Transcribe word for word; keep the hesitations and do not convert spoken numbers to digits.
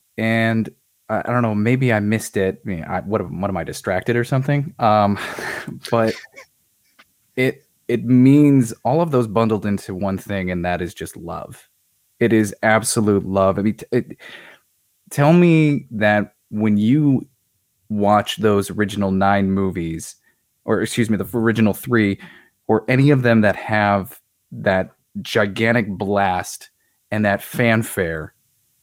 and I, I don't know, maybe I missed it. I mean, I, what, what am I distracted or something? Um, but it it means all of those bundled into one thing, and that is just love. It is absolute love. I mean, t- it, tell me that when you watch those original nine movies, or excuse me, the original three, or any of them that have that gigantic blast and that fanfare,